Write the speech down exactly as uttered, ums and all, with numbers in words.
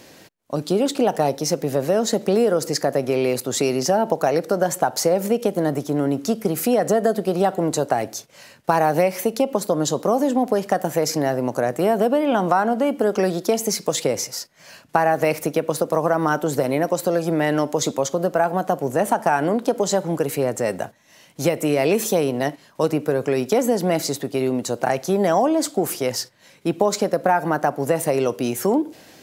Ο κύριος Κυλακάκης επιβεβαίωσε πλήρως τις καταγγελίες του ΣΥΡΙΖΑ, αποκαλύπτοντας τα ψεύδη και την αντικοινωνική κρυφή ατζέντα του Κυριάκου Μητσοτάκη. Παραδέχθηκε πως το μεσοπρόθεσμο που έχει καταθέσει η Νέα Δημοκρατία δεν περιλαμβάνονται οι προεκλογικές της υποσχέσεις. Παραδέχτηκε πως το πρόγραμμά τους δεν είναι κοστολογημένο, πως υπόσχονται πράγματα που δεν θα κάνουν και πως έχουν κρυφή ατζέντα. Γιατί η αλήθεια είναι ότι οι προεκλογικές δεσμεύσεις του κυρίου Μητσοτάκη είναι όλες κούφιες. Υπόσχεται πράγματα που δεν θα υλοποιηθούν